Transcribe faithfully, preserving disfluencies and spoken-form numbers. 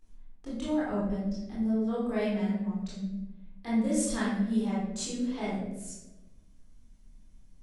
The door opened, and the little gray man walked in, and this time he had two heads.